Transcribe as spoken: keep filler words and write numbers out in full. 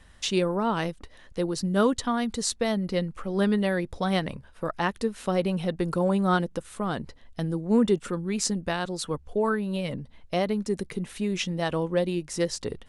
she arrived, there was no time to spend in preliminary planning, for active fighting had been going on at the front, and the wounded from recent battles were pouring in, adding to the confusion that already existed.